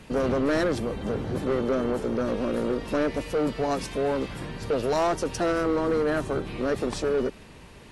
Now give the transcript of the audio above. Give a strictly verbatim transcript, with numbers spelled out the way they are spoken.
The, the management that we've done with the dove hunting, we plant the food plots for them, spends lots of time, money, and effort making sure that